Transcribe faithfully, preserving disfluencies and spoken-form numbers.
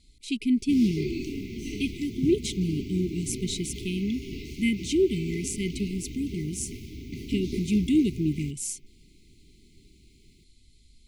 She continued, "It hath reached me, O auspicious king, that Judar said to his brothers, 'How could you do with me this?